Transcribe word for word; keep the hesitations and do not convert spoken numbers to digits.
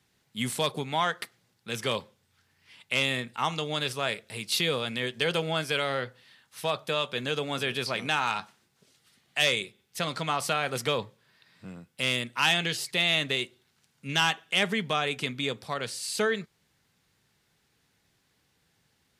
You fuck with Mark, let's go. And I'm the one that's like, hey, chill. And they're they're the ones that are fucked up, and they're the ones that are just like, nah, hey, tell them come outside, let's go. Hmm. And I understand that not everybody can be a part of certain